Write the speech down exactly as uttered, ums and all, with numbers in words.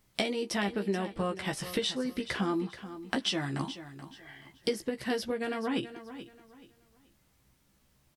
any type of notebook has officially become a journal is because we're going to write.